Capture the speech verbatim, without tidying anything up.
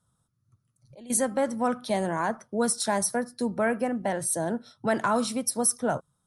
Elisabeth Volkenrath was transferred to Bergen-Belsen when Auschwitz was closed.